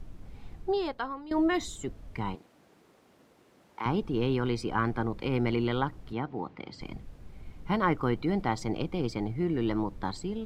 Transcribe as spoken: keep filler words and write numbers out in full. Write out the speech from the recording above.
Mie tahon miun mössykkäin. Äiti ei olisi antanut Eemelille lakkia vuoteeseen. Hän aikoi työntää sen eteisen hyllylle, mutta silti